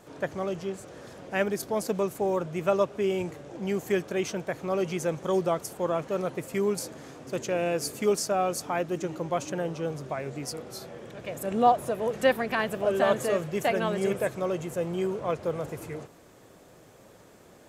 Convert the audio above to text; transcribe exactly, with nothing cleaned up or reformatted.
technologies. I am responsible for developing new filtration technologies and products for alternative fuels, such as fuel cells, hydrogen combustion engines, biodiesels. Okay, so lots of different kinds of alternative technologies. Lots of different technologies. new technologies and new alternative fuel.